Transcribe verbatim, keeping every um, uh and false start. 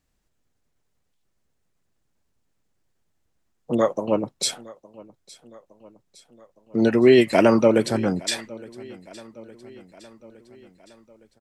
لا غلط. لا غلط. لا غلط. لا غلط. النرويج علم دولة هولندا.